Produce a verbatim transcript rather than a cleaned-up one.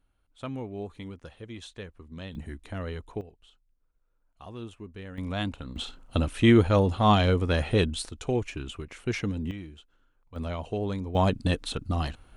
Some were walking with the heavy step of men who carry a corpse. Others were bearing lanterns, and a few held high over their heads the torches which fishermen use when they are hauling the white nets at night.